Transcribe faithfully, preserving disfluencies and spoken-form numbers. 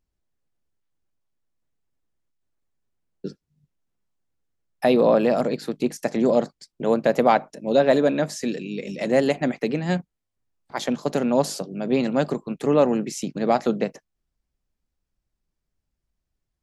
ايوه اه، اللي هي ار اكس والتي اكس بتاعت اليو ارت، اللي هو انت هتبعت، ما هو ده غالبا نفس ال- ال- الاداه اللي احنا محتاجينها عشان خاطر نوصل ما بين المايكرو كنترولر والبي سي ونبعت له الداتا.